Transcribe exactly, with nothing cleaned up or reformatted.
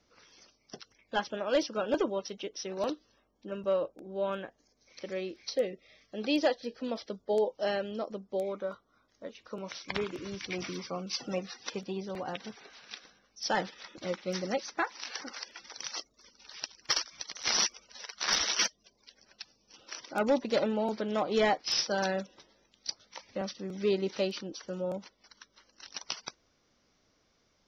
Last but not least, we've got another Water Jitsu one, number one three two, and these actually come off the board, um, not the border. They actually come off really easily. These ones, maybe for kiddies or whatever. So, opening the next pack. I will be getting more, but not yet. So, you have to be really patient for more.